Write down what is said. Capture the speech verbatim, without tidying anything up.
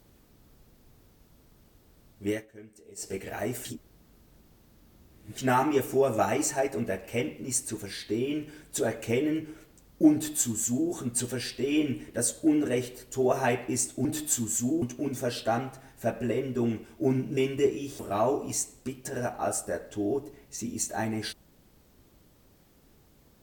Wer könnte es begreifen? Ich nahm mir vor, Weisheit und Erkenntnis zu verstehen, zu erkennen und zu suchen, zu verstehen, dass Unrecht Torheit ist und zu suchen, und Unverstand Verblendung, und nenne ich, Frau ist bitterer als der Tod, sie ist eine